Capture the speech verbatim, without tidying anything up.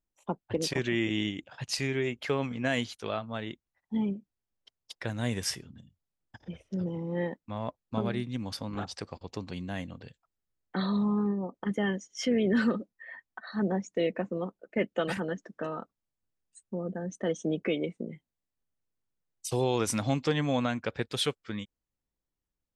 使ってる爬虫とか。類、爬虫類興味ない人はあんまりはい。聞かないですよね。です多分。ね。ま、周りうん。にもそんな人がほとんどいないので。ああ、あ、じゃあ趣味の話というか、そのペットの話とかは相談したりしにくいですね。そうですね。本当にもうなんかペットショップに